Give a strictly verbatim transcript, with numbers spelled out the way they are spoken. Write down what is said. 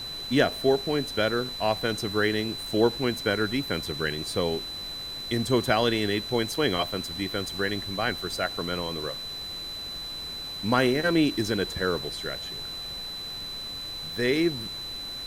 Yeah, four points better offensive rating, four points better defensive rating. So in totality, an eight-point swing, offensive, defensive rating combined for Sacramento on the road. Miami is in a terrible stretch here. They've